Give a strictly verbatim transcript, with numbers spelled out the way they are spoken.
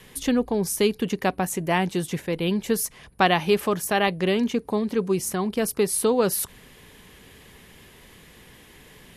no conceito de capacidades diferentes para reforçar a grande contribuição que as pessoas